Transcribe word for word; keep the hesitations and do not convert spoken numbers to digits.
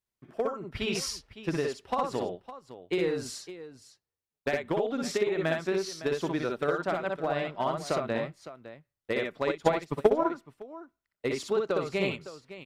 important piece to this puzzle is that Golden State and Memphis, this will be the third time they're playing on Sunday. They have played twice before. They split those games.